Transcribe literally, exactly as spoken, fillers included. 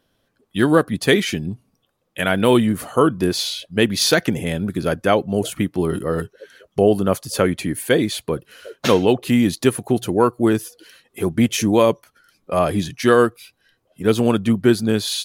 your reputation, and I know you've heard this maybe secondhand because I doubt most people are, are bold enough to tell you to your face, but you know, Low-Key is difficult to work with. He'll beat you up. Uh, he's a jerk. He doesn't want to do business.